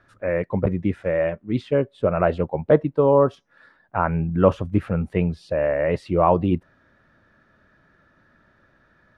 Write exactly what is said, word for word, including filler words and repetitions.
uh, competitive uh, research to analyze your competitors and lots of different things, uh, S E O audit.